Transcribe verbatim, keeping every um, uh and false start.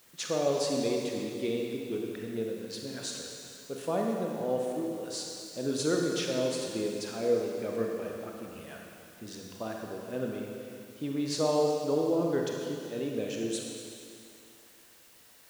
trials he made to regain the good opinion of his master, but finding them all fruitless, and observing Charles to be entirely governed by Buckingham, his implacable enemy, he resolved no longer to keep any measures